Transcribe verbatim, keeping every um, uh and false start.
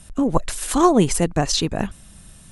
"Oh, what folly," said Bathsheba.